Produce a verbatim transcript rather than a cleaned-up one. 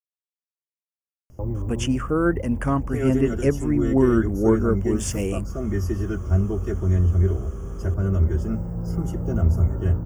But she heard and comprehended every word Wardrop was saying.